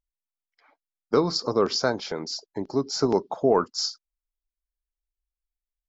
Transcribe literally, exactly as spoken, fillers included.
Those other sanctions include civil courts.